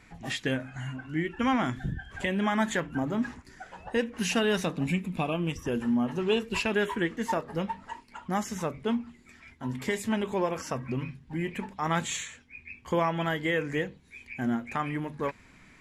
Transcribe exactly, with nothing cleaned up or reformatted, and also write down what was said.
işte büyüttüm ama kendime anaç yapmadım. Hep dışarıya sattım çünkü param ihtiyacım vardı ve dışarıya sürekli sattım. Nasıl sattım? Hani kesmelik olarak sattım. Büyütüp anaç kıvamına geldi. Yani tam yumurtla